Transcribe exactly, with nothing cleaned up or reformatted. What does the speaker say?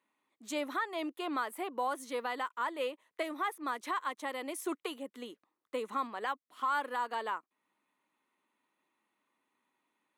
जेव्हा नेमके माझे बॉस जेवायला आले तेव्हाच माझ्या आचाऱ्याने सुट्टी घेतली तेव्हा मला फार राग आला.